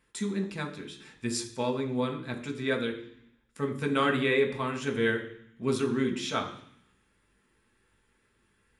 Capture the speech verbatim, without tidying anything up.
Two encounters, this falling one after the other, from Thénardier upon Javert, was a rude shock.